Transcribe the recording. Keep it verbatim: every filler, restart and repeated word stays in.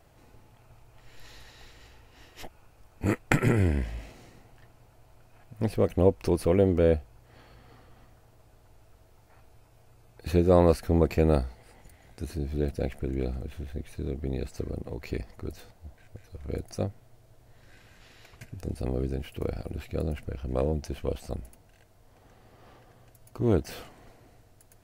Das war knapp, trotz allem, weil es hätte anders kommen können, dass es vielleicht eingespielt wird. Also das nächste, da bin ich erst geworden. Okay, gut. Also weiter. Und dann sind wir wieder in Steuer. Alles klar, dann speichern wir und das war's dann. Gut.